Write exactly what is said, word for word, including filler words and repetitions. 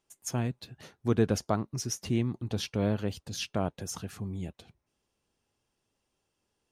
Zeit wurde das Bankensystem und das Steuerrecht des Staates reformiert.